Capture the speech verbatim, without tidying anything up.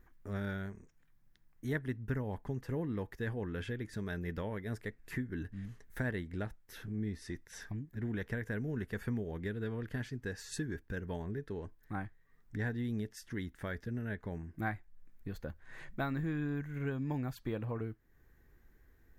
Uh, jävligt bra kontroll och det håller sig liksom än idag. Ganska kul. Mm. Färgglatt, mysigt. Mm. Roliga karaktärer med olika förmågor. Det var väl kanske inte supervanligt då. Nej. Vi hade ju inget Street Fighter när det kom. Nej, just det. Men hur många spel har du